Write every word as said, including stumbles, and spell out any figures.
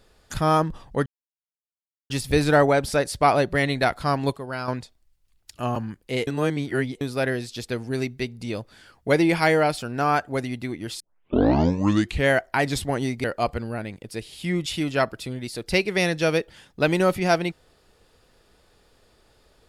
com, or just visit our website, spotlight branding dot com. Look around. Um, it, Illinois Meet Your newsletter is just a really big deal. Whether you hire us or not, whether you do it yourself, I don't really care. I just want you to get up and running. It's a huge, huge opportunity. So take advantage of it. Let me know if you have any